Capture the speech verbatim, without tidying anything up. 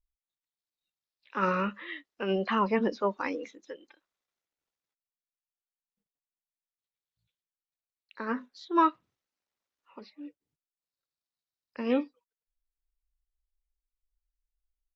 啊，嗯，他好像很受欢迎，是真的啊？是吗？好像，哎，